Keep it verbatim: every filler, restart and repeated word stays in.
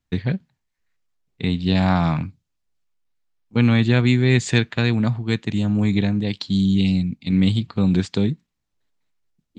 pareja. Ella, bueno, ella vive cerca de una juguetería muy grande aquí en, en México, donde estoy.